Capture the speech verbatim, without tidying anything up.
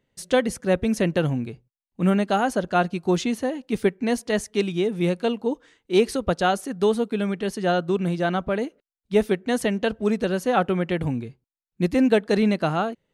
Stud scrapping centre होंगे। उन्होंने कहा सरकार की कोशिश है कि फिटनेस टेस्ट के लिए व्हीकल को एक सौ पचास से दो सौ किलोमीटर से ज़्यादा दूर नहीं जाना पड़े। यह फिटनेस सेंटर पूरी तरह से ऑटोमेटेड होंगे। नितिन गडकरी ने कहा